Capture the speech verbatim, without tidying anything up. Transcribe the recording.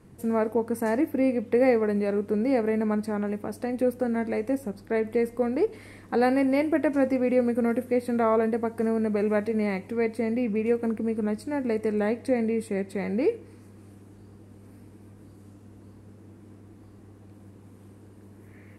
వరకు ఒకసారి ఫ్రీ గిఫ్ట్గా ఇవ్వడం జరుగుతుంది. ఎవరైనా మన ఛానల్ని ఫస్ట్ టైం చూస్తున్నట్లయితే సబ్స్క్రైబ్ చేసుకోండి. అలానే నేను పెట్టే ప్రతి వీడియో మీకు నోటిఫికేషన్ రావాలంటే పక్కనే ఉన్న బెల్ బటన్ని యాక్టివేట్ చేయండి. ఈ వీడియో కనుక మీకు నచ్చినట్లయితే లైక్ చేయండి, షేర్ చేయండి.